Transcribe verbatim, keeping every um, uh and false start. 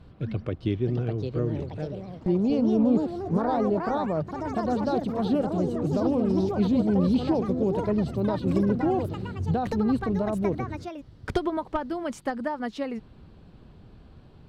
Это потерянное управление. Имеем ли мы моральное право подождать и пожертвовать здоровьем и жизнью еще какого-то количества наших земляков, дав министру доработать? Кто бы мог подумать тогда в начале